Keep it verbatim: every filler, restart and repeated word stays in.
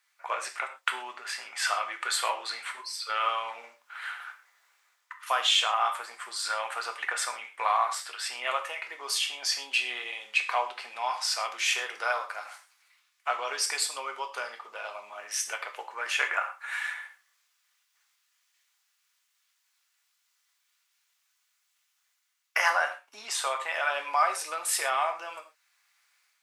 quase pra tudo, assim, sabe? O pessoal usa infusão, faz chá, faz infusão, faz aplicação em plastro, assim. Ela tem aquele gostinho, assim, de, de caldo quinó, sabe? O cheiro dela, cara. Agora eu esqueço o nome botânico dela, mas daqui a pouco vai chegar. Ela, isso, ela, tem- ela é mais lanceada,